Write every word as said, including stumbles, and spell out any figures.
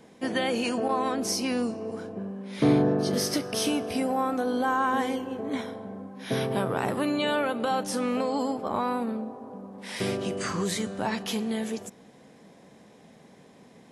That he wants you just to keep you on the line, and right when you're about to move on, he pulls you back in every time.